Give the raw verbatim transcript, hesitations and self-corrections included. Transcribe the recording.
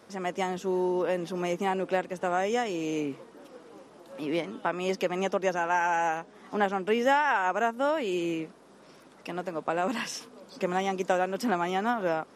Se metían en su, en su medicina nuclear que estaba ella y, y bien, para mí es que venía todos los días a dar una sonrisa, abrazo y que no tengo palabras. Que me la hayan quitado de la noche a la mañana, o sea...